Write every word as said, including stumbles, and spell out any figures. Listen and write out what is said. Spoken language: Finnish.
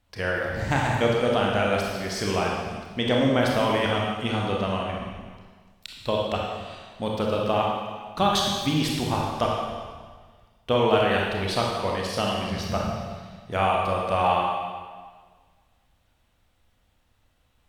jotain tällaista siis sillain, mikä mun mielestä oli ihan, ihan tota noin, totta. Mutta tota, kaksikymmentäviisituhatta dollaria tuli sakkoa niistä sanomisista ja tota,